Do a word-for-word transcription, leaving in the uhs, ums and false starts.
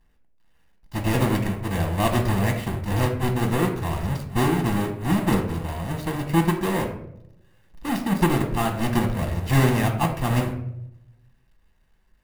Together we can put our love into action to help people of all kinds build or rebuild their lives on the truth of God. Please consider the part you can play during our upcoming